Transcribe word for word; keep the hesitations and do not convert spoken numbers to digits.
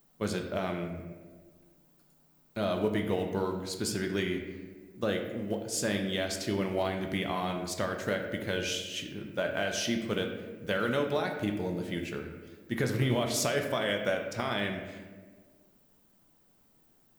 was it um, uh, Whoopi Goldberg specifically like w- saying yes to and wanting to be on Star Trek because she, that, as she put it, there are no black people in the future. Because when you watch sci-fi at that time,